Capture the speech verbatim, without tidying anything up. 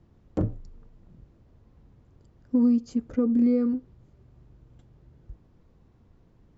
выйти проблем